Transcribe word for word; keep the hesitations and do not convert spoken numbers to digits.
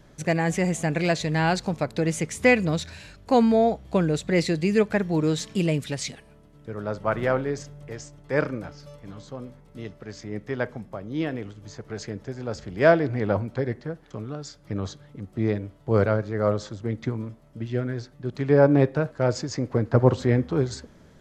Las ganancias están relacionadas con factores externos, como con los precios de hidrocarburos y la inflación. Pero las variables externas, que no son ni el presidente de la compañía, ni los vicepresidentes de las filiales, ni de la junta directiva, son las que nos impiden poder haber llegado a esos veintiún billones de utilidad neta, casi cincuenta por ciento es